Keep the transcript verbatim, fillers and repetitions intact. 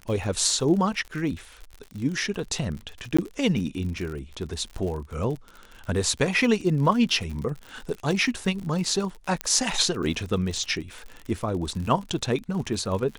I have so much grief that you should attempt to do any injury to this poor girl, and especially in my chamber, that I should think myself accessory to the mischief, if I was not to take notice of it,